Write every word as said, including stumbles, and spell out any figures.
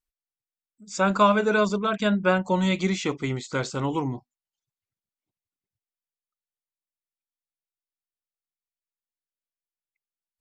Sen kahveleri hazırlarken ben konuya giriş yapayım istersen, olur mu?